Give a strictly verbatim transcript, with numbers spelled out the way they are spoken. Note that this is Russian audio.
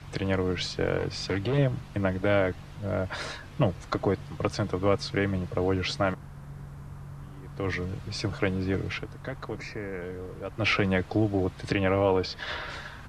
тренируешься с Сергеем, иногда э, ну, в какой-то процентов двадцать времени проводишь с нами и тоже синхронизируешь это. Как вообще отношение к клубу? Вот ты тренировалась